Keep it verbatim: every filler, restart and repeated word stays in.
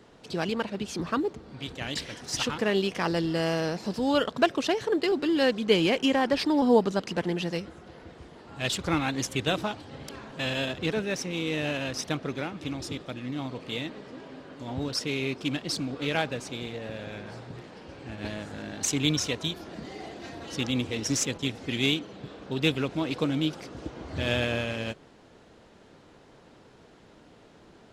علي. مرحبا بك سي محمد. بك عايشك الصحة. شكرا لك على الحضور. قبلكم شيء خلينا نبداو بالبداية. إرادة شنو هو بالضبط البرنامج هذا؟ شكرا على الاستضافة. إرادة سي سي ان بروغرام فينانسي بار لونيون أوروبيان، وهو سي كما اسمه إرادة سي سي لينيسياتيف سي لينيسياتيف بريفي au développement économique.